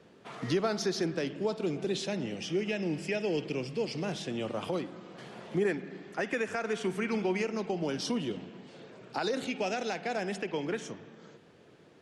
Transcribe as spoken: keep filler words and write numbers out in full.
Llevan sesenta y cuatro en tres años y hoy ha anunciado otros dos más, señor Rajoy. Miren, hay que dejar de sufrir un gobierno como el suyo, alérgico a dar la cara en este Congreso.